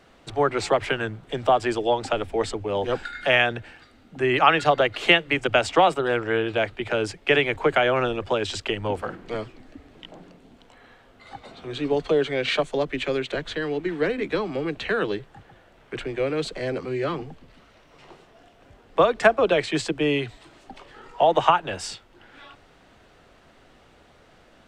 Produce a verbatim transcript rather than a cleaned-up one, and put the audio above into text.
more disruption in, in Thoughtseize alongside a Force of Will. Yep. And the Omnitel deck can't beat the best draws of the Reanimator deck because getting a quick Iona into play is just game over. Yeah. So we see both players are going to shuffle up each other's decks here, and we'll be ready to go momentarily between Gonos and Muyang. Bug tempo decks used to be all the hotness.